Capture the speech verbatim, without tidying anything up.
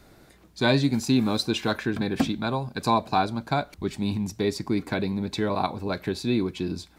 So as you can see, most of the structure is made of sheet metal. It's all plasma cut, which means basically cutting the material out with electricity, which is